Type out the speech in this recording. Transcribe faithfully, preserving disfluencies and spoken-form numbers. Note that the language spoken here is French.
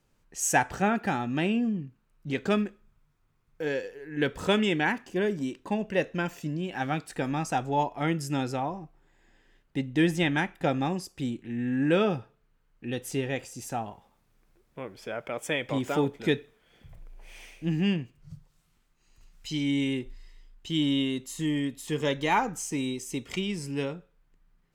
ça prend quand même... Il y a comme... Euh, le premier Mac, là, il est complètement fini avant que tu commences à voir un dinosaure. Puis le deuxième acte commence, puis là, le T-Rex, il sort. Ouais, mais c'est la partie importante. Il faut que... Mm-hmm. Puis, puis tu, tu regardes ces, ces prises-là,